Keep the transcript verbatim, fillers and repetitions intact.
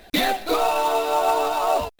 Get go!